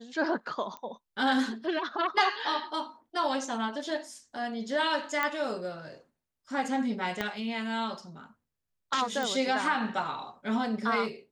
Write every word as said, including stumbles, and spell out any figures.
热狗，嗯，然后那哦哦，那我想到就是，呃，你知道加州有个快餐品牌叫 In and Out 吗？就哦，对，是是一个我知道，汉堡，然后你可啊，以